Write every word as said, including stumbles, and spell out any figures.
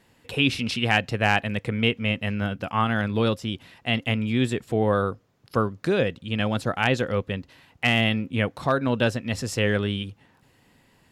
she had to that and the commitment and the, the honor and loyalty and, and use it for for good, you know, once her eyes are opened. And, you know, Cardinal doesn't necessarily